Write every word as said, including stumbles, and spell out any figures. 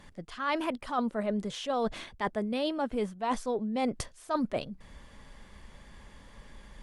The time had come for him to show that the name of his vessel meant something.